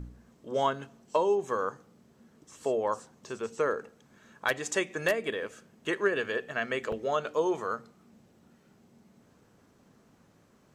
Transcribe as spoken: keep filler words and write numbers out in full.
one over four to the third. I just take the negative, get rid of it, and I make a one over